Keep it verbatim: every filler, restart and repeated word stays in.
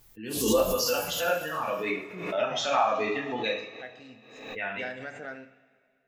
اليوم دولار بس راح اشتري اتنين عربيه، راح اشتري عربيتين بوجاتي اكيد. يعني يعني مثلا